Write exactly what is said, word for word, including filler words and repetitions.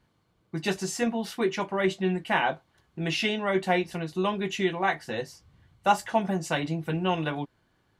With just a simple switch operation in the cab, the machine rotates on its longitudinal axis, thus compensating for non-level.